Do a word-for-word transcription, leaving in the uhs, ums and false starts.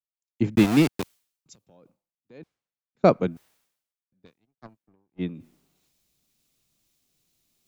if they need support, then pick up a the income flow in.